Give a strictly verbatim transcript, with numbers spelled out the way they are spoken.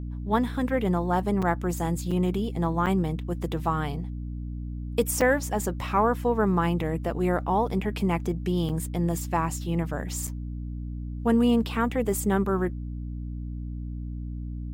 one hundred eleven represents unity and alignment with the divine. It serves as a powerful reminder that we are all interconnected beings in this vast universe. When we encounter this number